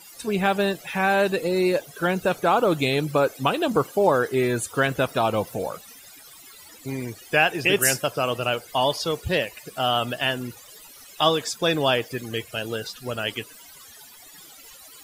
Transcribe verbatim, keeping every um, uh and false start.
we haven't had a Grand Theft Auto game, but my number four is Grand Theft Auto four. Mm, that is the it's... Grand Theft Auto that I would also pick, um, and I'll explain why it didn't make my list when I get